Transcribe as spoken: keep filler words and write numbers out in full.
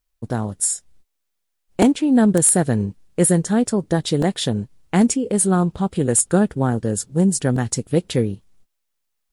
doubts. Entry number seven is entitled Dutch Election, Anti-Islam Populist Geert Wilders Wins Dramatic Victory.